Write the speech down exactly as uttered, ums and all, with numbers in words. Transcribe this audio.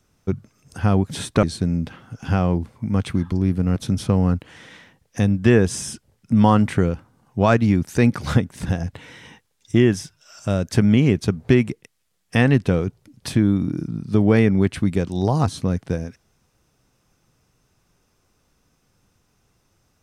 how studies and how much we believe in arts and so on. And this mantra, why do you think like that, is, uh, to me, it's a big antidote to the way in which we get lost like that.